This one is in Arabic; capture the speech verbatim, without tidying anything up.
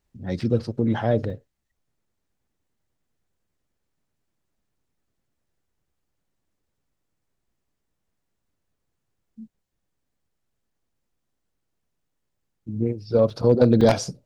هيفيدك في كل حاجة. بالظبط، هو ده اللي بيحصل.